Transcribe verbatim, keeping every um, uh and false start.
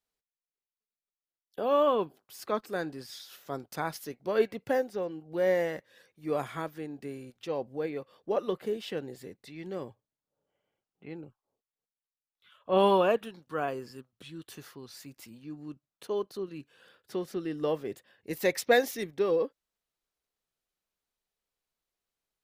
Oh, Scotland is fantastic, but it depends on where you are having the job, where you're, what location is it? Do you know? Do you know? Oh, Edinburgh is a beautiful city. You would totally, totally love it. It's expensive though.